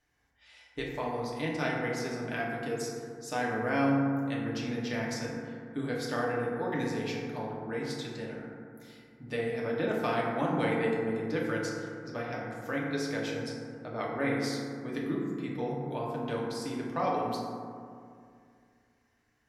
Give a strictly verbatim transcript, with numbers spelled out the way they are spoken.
It follows anti-racism advocates Saira Rao and Regina Jackson, who have started an organization called Race to Dinner. They have identified one way they can make a difference is by having frank discussions about race with a group of people who often don't see the problems